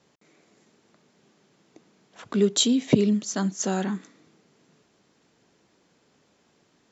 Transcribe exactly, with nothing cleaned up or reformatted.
включи фильм сансара